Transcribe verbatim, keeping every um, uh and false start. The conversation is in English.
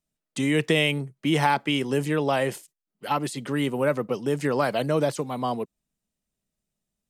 do your thing, be happy, live your life, obviously grieve or whatever, but live your life. I know that's what my mom would